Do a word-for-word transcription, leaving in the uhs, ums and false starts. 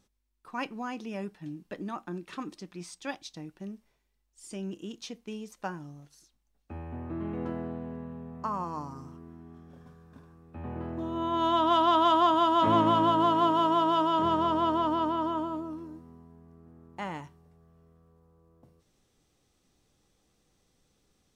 quite widely open but not uncomfortably stretched open, sing each of these vowels. Ah.